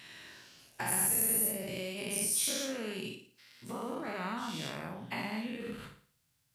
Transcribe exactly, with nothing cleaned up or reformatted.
Uh, it's truly very unusual, and you